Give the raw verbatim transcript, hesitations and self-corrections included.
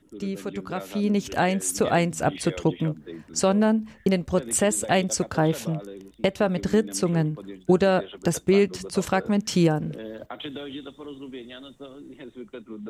die Fotografie nicht eins zu eins abzudrucken, sondern in den Prozess einzugreifen, etwa mit Ritzungen oder das Bild zu fragmentieren.